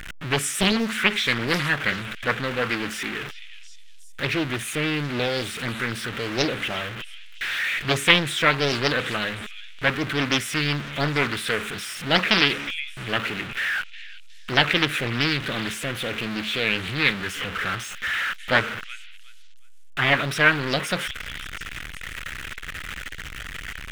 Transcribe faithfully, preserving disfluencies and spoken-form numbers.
the same friction will happen, but nobody will see it. Actually, the same laws and principle will apply. The same struggle will apply, but it will be seen under the surface. Luckily, luckily, luckily for me to understand, so I can be sharing here in this podcast, but I have, I'm surrounded lots of